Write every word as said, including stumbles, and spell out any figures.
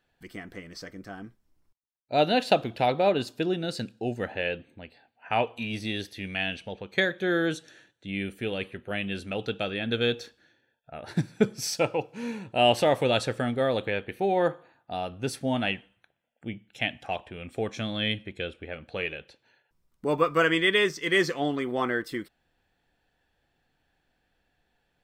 the campaign a second time. Uh, the next topic to talk about is fiddliness and overhead. Like, how easy it is to manage multiple characters. Do you feel like your brain is melted by the end of it? Uh, so, uh, I'll start off with Isofirngar, like we had before. Uh, this one, I we can't talk to, unfortunately, because we haven't played it. Well, but but I mean, it is it is only one or two.